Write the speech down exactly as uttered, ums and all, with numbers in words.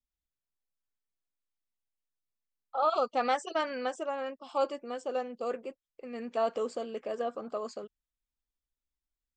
اه، كمثلا مثلا انت حاطط مثلا تارجت ان انت توصل لكذا فانت وصلت.